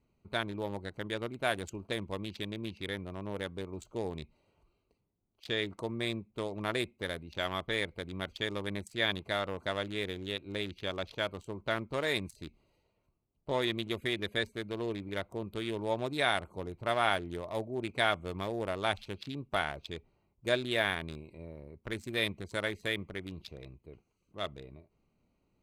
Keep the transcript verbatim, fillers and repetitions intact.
anni l'uomo che ha cambiato l'Italia, sul Tempo amici e nemici rendono onore a Berlusconi. C'è il commento, una lettera diciamo aperta di Marcello Veneziani, caro Cavaliere, lei ci ha lasciato soltanto Renzi. Poi Emilio Fede, Feste e Dolori, vi racconto io l'uomo di Arcole. Travaglio, auguri Cav, ma ora lasciaci in pace. Galliani, eh, Presidente, sarai sempre vincente. Va bene.